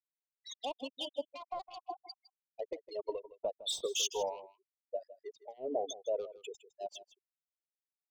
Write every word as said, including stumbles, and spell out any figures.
I think the envelope effect is so strong that it's almost better to just answer.